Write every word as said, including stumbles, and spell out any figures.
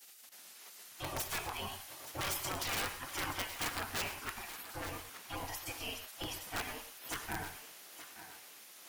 In the city's eastern suburb.